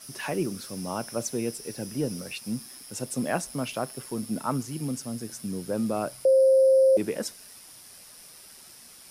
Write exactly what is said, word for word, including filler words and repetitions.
Beteiligungsformat, was wir jetzt etablieren möchten. Das hat zum ersten Mal stattgefunden am siebenundzwanzigsten November B B S.